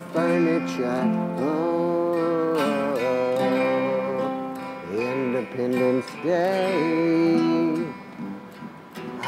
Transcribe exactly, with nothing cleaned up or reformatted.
furniture. Oh, Independence Day.